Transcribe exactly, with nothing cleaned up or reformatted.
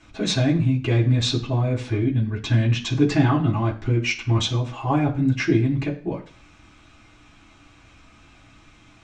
So saying, he gave me a supply of food and returned to the town, and I perched myself high up in the tree and kept watch.